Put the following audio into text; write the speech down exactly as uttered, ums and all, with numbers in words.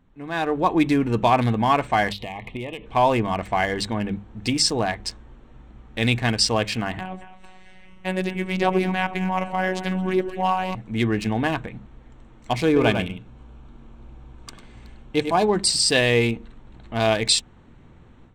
No matter what we do to the bottom of the modifier stack, the edit poly modifier is going to deselect any kind of selection I have, and the U V W mapping modifier is going to reapply the original mapping. I'll show you what I mean. If I were to say, uh,